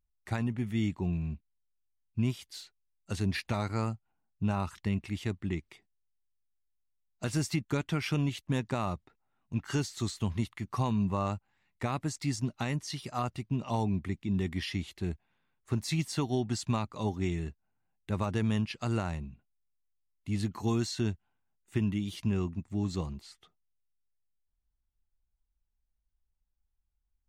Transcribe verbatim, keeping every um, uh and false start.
keine Bewegung, nichts als ein starrer, nachdenklicher Blick. Als es die Götter schon nicht mehr gab und Christus noch nicht gekommen war, gab es diesen einzigartigen Augenblick in der Geschichte, von Cicero bis Marc Aurel, da war der Mensch allein. Diese Größe finde ich nirgendwo sonst.